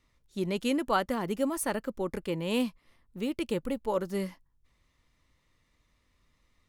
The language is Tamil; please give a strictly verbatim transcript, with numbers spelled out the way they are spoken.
இன்னைக்குன்னு பார்த்து அதிகமா சரக்கு போட்டிருக்கேனே, வீட்டுக்கு எப்படி போறது?